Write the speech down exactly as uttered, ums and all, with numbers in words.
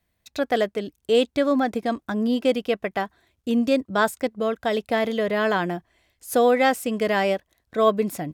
അന്താരാഷ്ട്രതലത്തിൽ ഏറ്റവുമധികം അംഗീകരിക്കപ്പെട്ട ഇന്ത്യൻ ബാസ്കറ്റ്ബോൾ കളിക്കാരിലൊരാളാണ് സോഴ സിംഗരായർ റോബിൻസൺ.